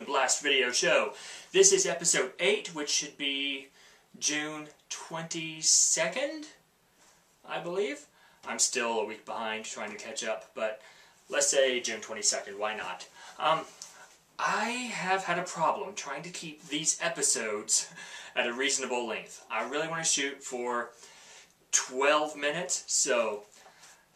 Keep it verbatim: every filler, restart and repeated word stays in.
Blast Video Show. This is episode eight, which should be June twenty-second, I believe. I'm still a week behind trying to catch up, but let's say June twenty-second, why not? Um, I have had a problem trying to keep these episodes at a reasonable length. I really want to shoot for twelve minutes, so